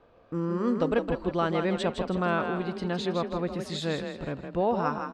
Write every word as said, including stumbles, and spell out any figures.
Mm, dobre pochudlá, neviem čo, a potom ma uvidíte naživo a poviete si, že pre Boha,